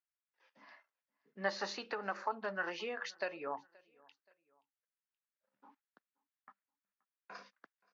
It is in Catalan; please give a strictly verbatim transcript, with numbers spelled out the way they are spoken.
Necessita una font d'energia exterior.